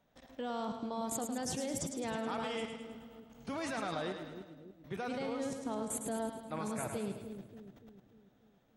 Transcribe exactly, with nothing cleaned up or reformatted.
र म सपना श्रेष्ठ यहाँ हामी दुवै जनालाई बिदा दिनुहोस्। नमस्कार।